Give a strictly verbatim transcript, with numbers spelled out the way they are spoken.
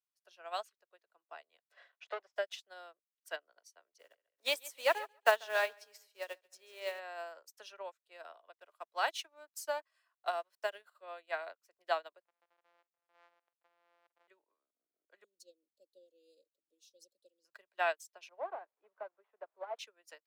стажировался в такой-то компании, что достаточно ценно на самом деле. Есть сферы, даже ай ти-сферы, где стажировки, во-первых, оплачиваются, а, во-вторых, я, кстати, недавно об этом людям, которые как бы еще за которыми закрепляют стажера, им как бы еще доплачивают за это.